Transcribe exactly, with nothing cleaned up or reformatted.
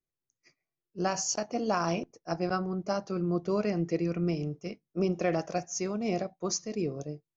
La Satellite aveva montato il motore anteriormente mentre la trazione era posteriore.